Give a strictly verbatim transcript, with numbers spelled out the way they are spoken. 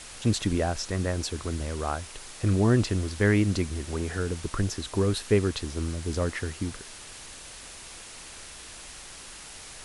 questions to be asked and answered when they arrived, and Warrenton was very indignant when he heard of the prince's gross favoritism of his archer Hubert.